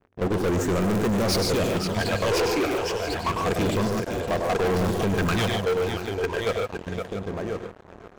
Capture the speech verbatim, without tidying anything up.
Luego tradicionalmente no asociamos a asociamos a llamar son para gente mayor, gente mayor, gente mayor.